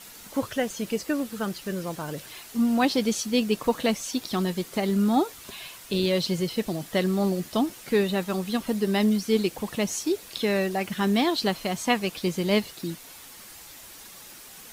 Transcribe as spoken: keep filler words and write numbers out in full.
Cours classiques, est-ce que vous pouvez un petit peu nous en parler? Moi, j'ai décidé que des cours classiques, il y en avait tellement, et je les ai fait pendant tellement longtemps que j'avais envie en fait de m'amuser. Les cours classiques, la grammaire, je la fais assez avec les élèves qui